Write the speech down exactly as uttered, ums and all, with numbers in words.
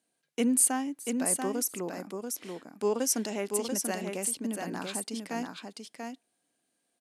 Insights, Insights bei Boris Gloger. Bei Boris Gloger. Boris unterhält Boris sich mit seinen Gästen über Nachhaltigkeit, Nachhaltigkeit